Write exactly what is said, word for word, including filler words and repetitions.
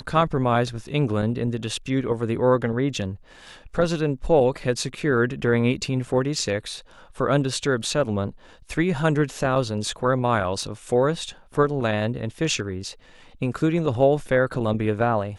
compromise with England in the dispute over the Oregon region. President Polk had secured, during eighteen forty-six, for undisturbed settlement, three hundred thousand square miles of forest, fertile land, and fisheries, including the whole fair Columbia Valley.